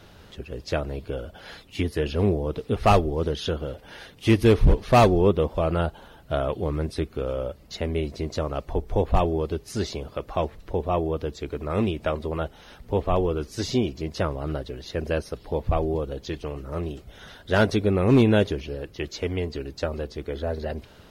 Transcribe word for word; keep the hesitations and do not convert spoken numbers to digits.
就是讲那个抉择人我的法我的时候，抉择法我的话呢，呃，我们这个前面已经讲了破破法我的自信和破破法我的这个能力当中呢，破法我的自信已经讲完了，就是现在是破法我的这种能力。然后这个能力呢，就是就前面就是讲的这个冉冉